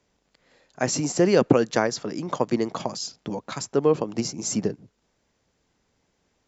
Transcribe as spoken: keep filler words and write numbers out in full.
I sincerely apologise for the inconvenience caused to our customer from this incident